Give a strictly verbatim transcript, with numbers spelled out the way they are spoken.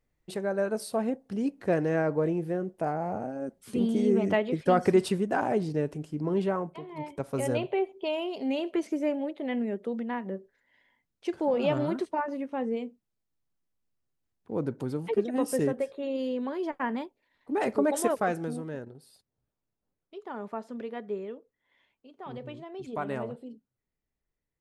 A galera só replica, né? Agora inventar tem Sim, que, inventar é tem que ter uma difícil. criatividade, né? Tem que manjar um pouco do que tá Eu nem fazendo. pesquei, nem pesquisei muito, né, no YouTube, nada. Tipo, e é muito Caraca, fácil de fazer. pô, depois eu vou É que, querer a tipo, a pessoa receita. tem que manjar, né? Como é, Tipo, como é que como você eu faz gosto mais ou muito. menos? Então, eu faço um brigadeiro. Então, depende Uhum. da De medida, né? Mas eu panela. fiz.